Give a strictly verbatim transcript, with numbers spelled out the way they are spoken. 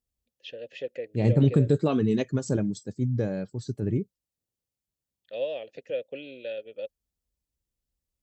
شغال في شركة يعني كبيرة أنت ممكن وكده. تطلع من هناك مثلًا مستفيد فرصة تدريب؟ آه، على فكرة كل بيبقى